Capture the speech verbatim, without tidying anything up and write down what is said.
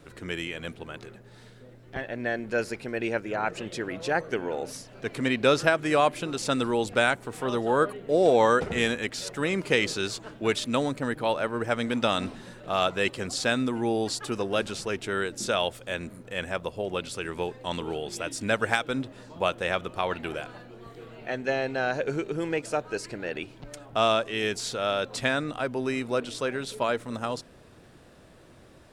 committee and implemented. And then does the committee have the option to reject the rules? The committee does have the option to send the rules back for further work, or in extreme cases, which no one can recall ever having been done, uh, they can send the rules to the legislature itself and, and have the whole legislature vote on the rules. That's never happened, but they have the power to do that. And then uh, who, who makes up this committee? Uh, it's uh, ten, I believe, legislators, five from the House.